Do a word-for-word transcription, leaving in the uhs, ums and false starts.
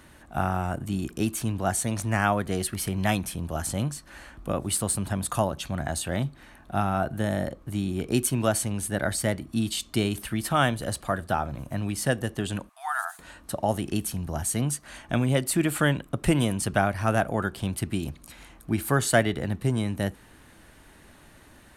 uh, the eighteen blessings. Nowadays we say nineteen blessings, but we still sometimes call it Shmona Esrei. Uh, the the eighteen blessings that are said each day three times as part of davening. And we said that there's an order to all the eighteen blessings, and we had two different opinions about how that order came to be. We first cited an opinion that